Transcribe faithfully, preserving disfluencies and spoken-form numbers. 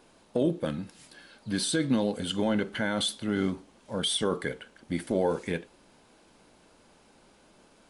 open, the signal is going to pass through our circuit before it